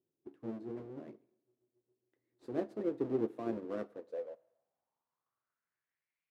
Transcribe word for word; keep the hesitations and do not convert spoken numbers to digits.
between zero and ninety. So that's how you have to do the final reference angle.